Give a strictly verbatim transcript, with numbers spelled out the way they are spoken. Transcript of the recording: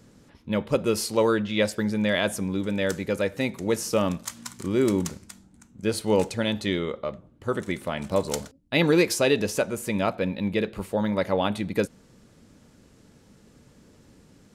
you know, put the slower G S springs in there, add some lube in there, because I think with some lube, this will turn into a perfectly fine puzzle. I am really excited to set this thing up and, and get it performing like I want to, because